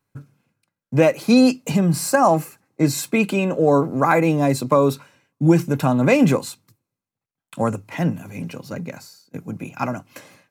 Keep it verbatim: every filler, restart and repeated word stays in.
that he himself is speaking or writing, I suppose, with the tongue of angels, or the pen of angels, I guess it would be. I don't know.